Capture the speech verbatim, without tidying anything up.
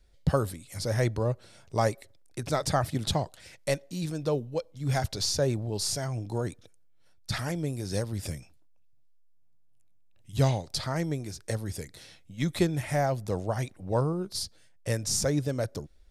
pervy and say, hey, bro, like, it's not time for you to talk. And even though what you have to say will sound great, timing is everything. Y'all, timing is everything. You can have the right words and say them at the